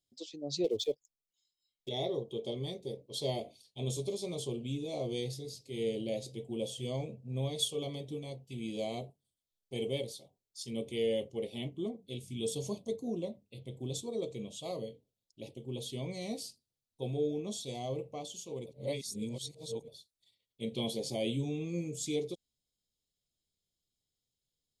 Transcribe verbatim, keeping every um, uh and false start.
financieros, ¿cierto? Claro, totalmente. O sea, a nosotros se nos olvida a veces que la especulación no es solamente una actividad perversa, sino que, por ejemplo, el filósofo especula, especula sobre lo que no sabe. La especulación es cómo uno se abre paso sobre las mismas cosas. Entonces, hay un cierto